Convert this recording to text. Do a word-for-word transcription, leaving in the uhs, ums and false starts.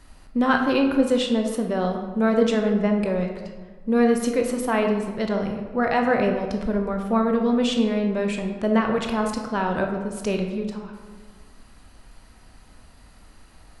Not the Inquisition of Seville, nor the German Vehmgericht, nor the secret societies of Italy were ever able to put a more formidable machinery in motion than that which cast a cloud over the state of Utah.